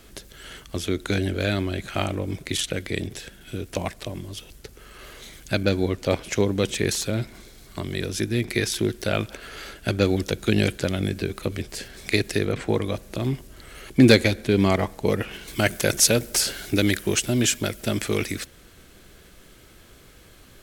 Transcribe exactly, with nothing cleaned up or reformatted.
az ő könyve, amelyik három kisregényt tartalmazott. Ebbe volt a Csorba csésze, ami az idén készült el, ebbe volt a Könyörtelen idők, amit két éve forgattam. Mind a kettő már akkor megtetszett, de Miklós nem ismertem, fölhívtam.